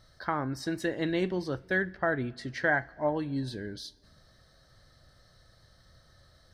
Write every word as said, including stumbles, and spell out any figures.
com since it enables a third party to track all users.